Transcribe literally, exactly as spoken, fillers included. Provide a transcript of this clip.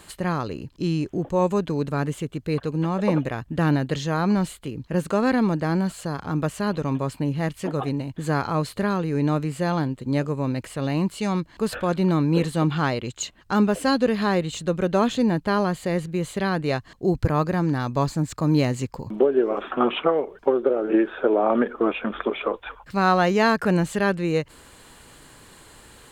Australiji i u povodu dvadeset petog novembra, Dana državnosti, razgovaramo danas sa ambasadorom Bosne i Hercegovine za Australiju i Novi Zeland, njegovom ekscelencijom, gospodinom Mirzom Hajrić. Ambasadore Hajrić, dobrodošli na talas S B S radija u program na bosanskom jeziku. Bolje vas našao, pozdrav i selami vašim slušalcima. Hvala, jako nas raduje